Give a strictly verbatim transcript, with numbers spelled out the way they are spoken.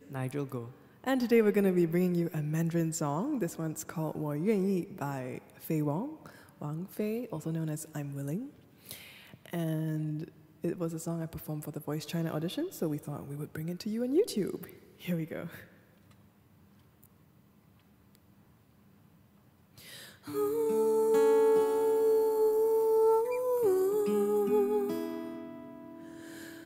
Nigel, go. And today we're going to be bringing you a Mandarin song. This one's called 我愿意 by Fei Wang, Wang Fei, also known as I'm Willing. And it was a song I performed for the Voice China audition, so we thought we would bring it to you on YouTube. Here we go.